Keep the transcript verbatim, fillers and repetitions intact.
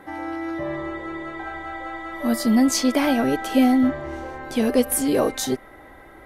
我只能期待有一天有一个自由之